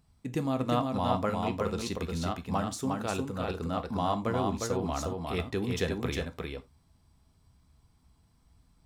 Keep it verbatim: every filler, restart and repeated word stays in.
വൈവിധ്യമാർന്ന മാമ്പഴങ്ങൾ പ്രദർശിപ്പിക്കുന്ന മൺസൂൺ കാലത്ത് നടക്കുന്ന മാമ്പഴ ഉത്സവമാണ് ഏറ്റവും ജനപ്രിയം.